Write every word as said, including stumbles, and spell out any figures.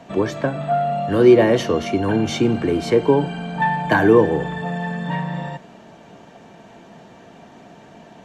puesta, no dirá eso, sino un simple y seco «ta luego».